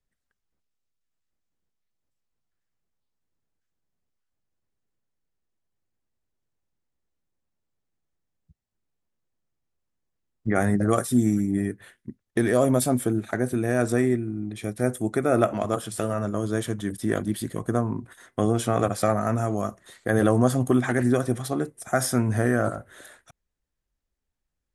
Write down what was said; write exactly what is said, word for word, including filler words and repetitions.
يعني دلوقتي ال إيه آي مثلا في الحاجات اللي هي زي الشتات وكده، لا ما اقدرش استغنى عنها، اللي هو زي شات جي بي تي او ديب سيك او كده، ما اظنش ان انا اقدر استغنى عنها و... يعني لو مثلا كل الحاجات دي دلوقتي فصلت، حاسس ان هي